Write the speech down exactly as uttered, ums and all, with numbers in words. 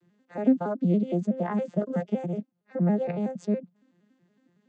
Out of all beauty is the eyes that look at it, her mother answered.